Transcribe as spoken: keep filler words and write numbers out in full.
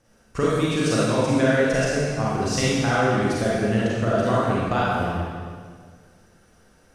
Pro features like multivariate testing offer the same power you expect with an enterprise marketing platform.